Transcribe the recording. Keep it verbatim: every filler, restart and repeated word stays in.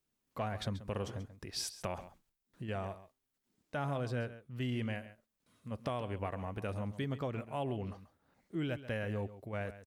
kahdeksan prosenttista. Ja tämähän oli se viime, no talvi varmaan pitää sanoa, mutta viime kauden alun yllättäjäjoukkue